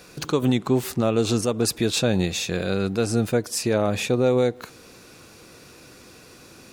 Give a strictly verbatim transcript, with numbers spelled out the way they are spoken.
Użytkowników należy zabezpieczenie się, dezynfekcja siodełek,